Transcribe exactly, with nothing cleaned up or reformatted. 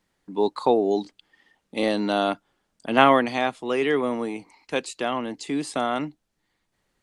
cold. And uh, an hour and a half later, when we touched down in Tucson,